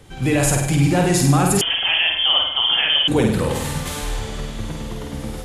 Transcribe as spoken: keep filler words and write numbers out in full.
de las actividades más destacadas del encuentro.